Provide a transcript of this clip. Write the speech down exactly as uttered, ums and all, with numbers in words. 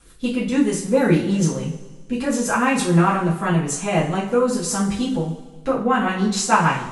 He could do this very easily, because his eyes were not on the front of his head like those of some people, but one on each side.